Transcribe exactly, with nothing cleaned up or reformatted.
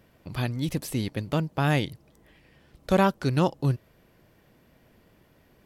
สองพันยี่สิบสี่ เป็นต้นไปโทรากุโนะอุน